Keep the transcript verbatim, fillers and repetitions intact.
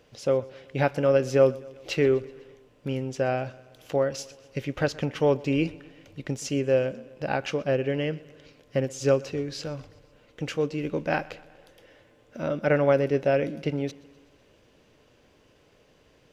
So you have to know that zil two means uh, forest. If you press control D, you can see the, the actual editor name, and it's zil two, so control D to go back. Um, I don't know why they did that. It didn't use